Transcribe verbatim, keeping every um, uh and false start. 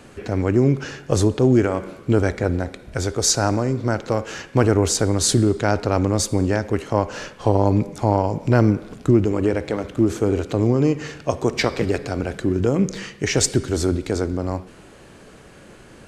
vagyunk, azóta újra növekednek ezek a számaink, mert a Magyarországon a szülők általában azt mondják, hogy ha, ha, ha nem küldöm a gyerekemet külföldre tanulni, akkor csak egyetemre küldöm, és ez tükröződik ezekben a